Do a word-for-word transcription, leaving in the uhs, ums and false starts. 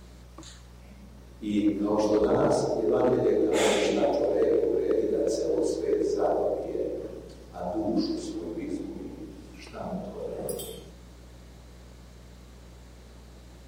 I kao što danas Evangelije kaže na čoveku vredi da se o svet zabavije, a dušu svoju izgubi, šta mu to radi?